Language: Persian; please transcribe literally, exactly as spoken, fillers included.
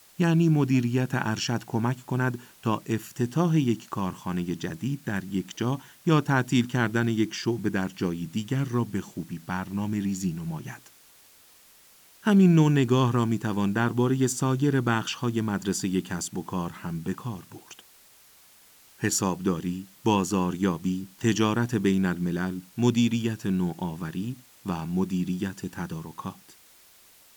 یعنی مدیریت ارشد کمک کند تا افتتاح یک کارخانه جدید در یک جا یا تعطیل کردن یک شعبه در جای دیگر را به خوبی برنامه ریزی نماید. همین نوع نگاه را میتوان درباره سایر بخش‌های مدرسه کسب و کار هم به کار برد. حسابداری، بازاریابی، تجارت بین الملل، مدیریت نوآوری و مدیریت تدارکات.